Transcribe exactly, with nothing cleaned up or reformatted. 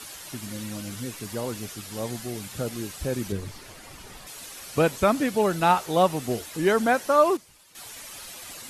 speaking to anyone in here, because y'all are just as lovable and cuddly as teddy bears. But some people are not lovable. You ever met those?